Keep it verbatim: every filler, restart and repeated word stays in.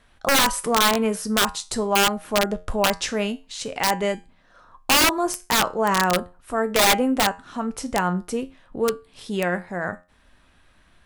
Last line is much too long for the poetry, she added, almost out loud, forgetting that Humpty Dumpty would hear her.